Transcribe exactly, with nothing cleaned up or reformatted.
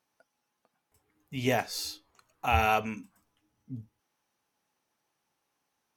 Yes. Um,